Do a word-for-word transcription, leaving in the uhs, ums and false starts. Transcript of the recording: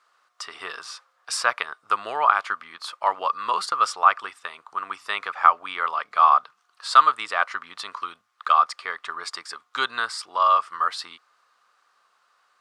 to his. Second, the moral attributes are what most of us likely think when we think of how we are like God. Some of these attributes include God's characteristics of goodness, love, mercy.